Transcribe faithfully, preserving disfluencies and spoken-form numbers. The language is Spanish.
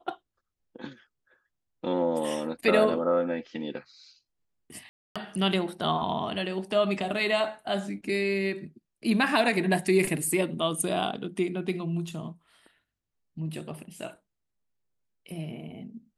Oh, no estaba Pero enamorado de una ingeniera. no le gustó, no le gustó mi carrera, así que... Y más ahora que no la estoy ejerciendo, o sea, no, te- no tengo mucho, mucho que ofrecer. Eh,